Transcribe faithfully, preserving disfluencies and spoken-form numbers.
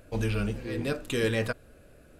pour déjeuner. C'est net que l'Internet